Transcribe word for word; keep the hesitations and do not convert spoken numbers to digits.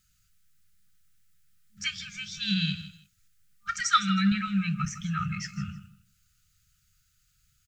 ぜひぜひ。ハチさんは何ラーメンが好きなんですか？